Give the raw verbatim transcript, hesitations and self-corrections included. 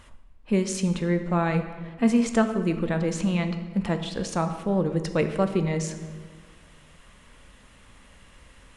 His seemed to reply, as he stealthily put out his hand and touched a soft fold of its white fluffiness.